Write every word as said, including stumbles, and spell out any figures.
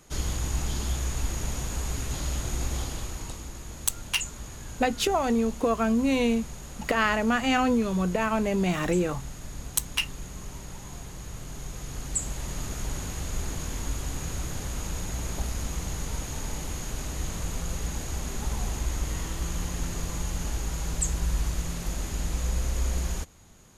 Laco ni okoko angec i kare ma en onyumo dakone me aryo.